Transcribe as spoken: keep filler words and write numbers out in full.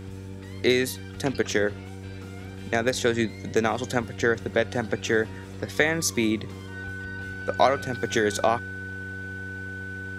is temperature. Now this shows you the nozzle temperature, the bed temperature, the fan speed, the auto temperature is off.